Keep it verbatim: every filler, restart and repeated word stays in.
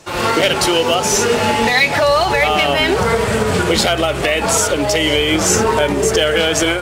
We had a tour bus. Very cool, very um, pimpin'. We just had like beds and T Vs and stereos in it.